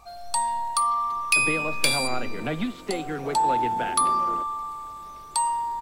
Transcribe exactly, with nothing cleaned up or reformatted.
Bail us the hell out of here. Now you stay here and wait till I get back.